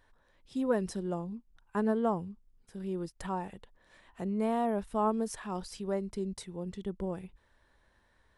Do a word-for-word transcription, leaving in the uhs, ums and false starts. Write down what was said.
He went along and along till he was tired, and ne'er a farmer's house he went into wanted a boy.